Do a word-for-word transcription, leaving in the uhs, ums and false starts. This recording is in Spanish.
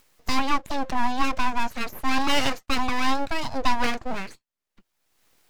Proyecto incluía toda Saxonia hasta Lohengrin de Waldmark.